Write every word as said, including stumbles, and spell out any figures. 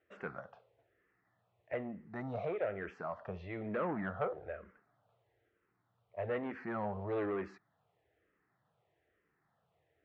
of it. And then you hate on yourself because you know you're hurting them. And then you feel really, really